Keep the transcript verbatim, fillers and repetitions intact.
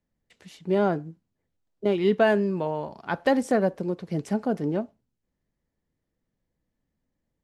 싶으시면 그냥 일반 뭐 앞다리살 같은 것도 괜찮거든요.